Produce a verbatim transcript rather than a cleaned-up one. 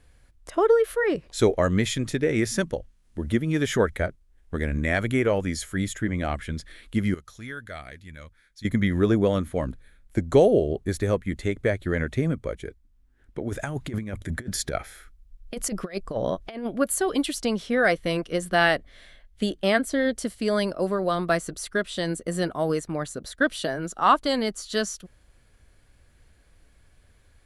Totally free. So our mission today is simple. We're giving you the shortcut. We're going to navigate all these free streaming options, give you a clear guide, you know, so you can be really well informed. The goal is to help you take back your entertainment budget, but without giving up the good stuff. It's a great goal. And what's so interesting here, I think, is that the answer to feeling overwhelmed by subscriptions isn't always more subscriptions. Often it's just